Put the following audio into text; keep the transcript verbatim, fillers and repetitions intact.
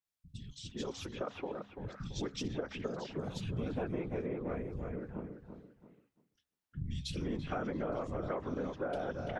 feel successful with these external threats. What does that mean anyway? It means having a, a government that